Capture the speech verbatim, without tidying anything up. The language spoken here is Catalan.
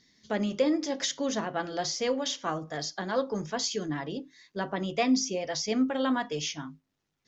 Els penitents excusaven les seues faltes en el confessionari, la penitència era sempre la mateixa.